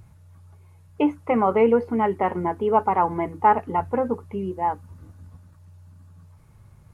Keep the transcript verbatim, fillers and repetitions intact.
Este modelo es una alternativa para aumentar la productividad.